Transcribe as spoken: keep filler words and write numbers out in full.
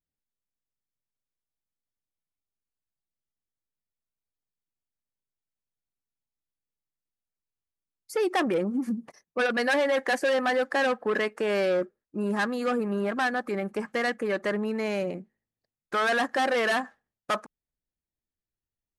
Sí, también. Por lo menos en el caso de Mario Kart ocurre que mis amigos y mi hermano tienen que esperar que yo termine todas las carreras para